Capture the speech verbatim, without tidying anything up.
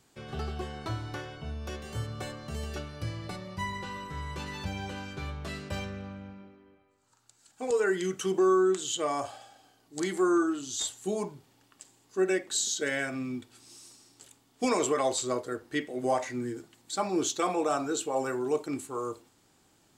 Hello there, YouTubers, uh, weavers, food critics, and who knows what else is out there, people watching me. Someone who stumbled on this while they were looking for